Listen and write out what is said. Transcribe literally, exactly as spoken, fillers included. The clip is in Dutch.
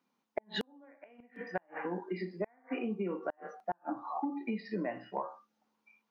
En zonder enige twijfel is het werken in deeltijd daar een goed instrument voor.